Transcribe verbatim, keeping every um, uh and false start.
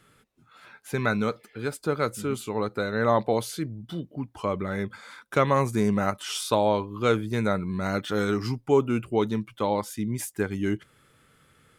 C'est ma note. Restera-t-il mmh. sur le terrain? L'an passé, beaucoup de problèmes. Commence des matchs, sort, revient dans le match, euh, joue pas deux, trois games plus tard, c'est mystérieux.